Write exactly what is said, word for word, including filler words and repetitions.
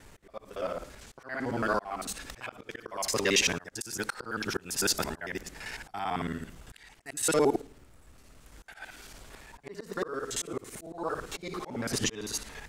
of the pyramidal neurons have a bigger oscillation. This is the curve-driven system, right? Um, and so, there are sort of four take-home messages